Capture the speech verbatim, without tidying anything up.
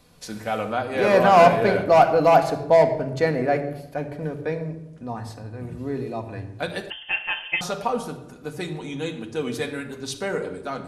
And Callum, that, yeah. Yeah, right, no, I yeah, think yeah. like the likes of Bob and Jenny, they they couldn't have been nicer. They were really lovely. And, and I suppose the, the thing what you need to do is enter into the spirit of it, don't you?